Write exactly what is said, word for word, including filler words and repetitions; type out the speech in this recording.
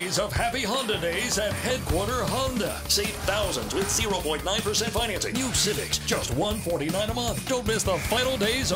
Of happy Honda days at Headquarter Honda. Save thousands with zero point nine percent financing. New Civics, just one hundred forty-nine dollars a month. Don't miss the final days of